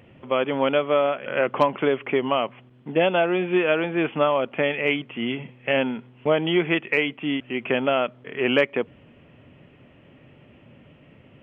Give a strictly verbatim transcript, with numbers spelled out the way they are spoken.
about him whenever a conclave came up. Then Arunzi, Arunzi is now attained eighty, and when you hit eighty, you cannot elect a